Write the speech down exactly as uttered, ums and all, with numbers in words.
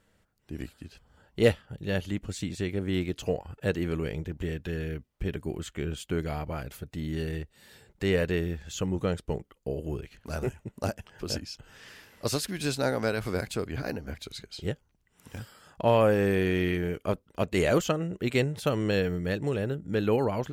Det er vigtigt. Ja, ja, lige præcis ikke, at vi ikke tror, at evaluering det bliver et øh, pædagogisk øh, stykke arbejde, fordi øh, det er det som udgangspunkt overhovedet ikke. Nej, nej, nej, præcis. Ja. Og så skal vi til at snakke om, hvad det er for værktøjer, vi har i en værktøjskasse. Ja, ja. Og, øh, og, og det er jo sådan, igen, som øh, med alt muligt andet, med low arousal,